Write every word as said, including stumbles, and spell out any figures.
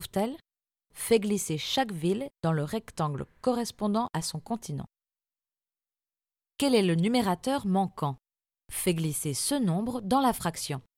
trouve-t-elle, fait glisser chaque ville dans le rectangle correspondant à son continent. Quel est le numérateur manquant? Fait glisser ce nombre dans la fraction.